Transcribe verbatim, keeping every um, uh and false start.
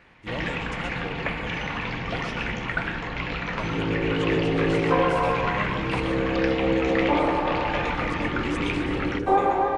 The only tap holder